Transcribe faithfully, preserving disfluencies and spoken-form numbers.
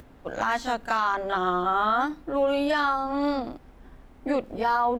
ราชการนะรู้หรือยังหยุดยาว